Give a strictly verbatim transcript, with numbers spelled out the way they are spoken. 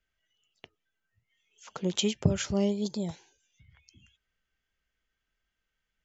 включить пошлое видео